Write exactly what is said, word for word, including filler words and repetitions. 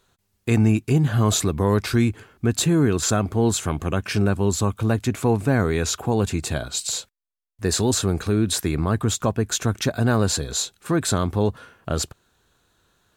In the in-house laboratory, material samples from production levels are collected for various quality tests. This also includes the microscopic structure analysis, for example, as